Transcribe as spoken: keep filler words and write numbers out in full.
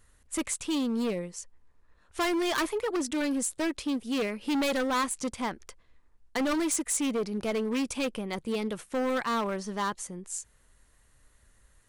Sixteen years. Finally, I think it was during his thirteenth year, he made a last attempt, and only succeeded in getting retaken at the end of four hours of absence.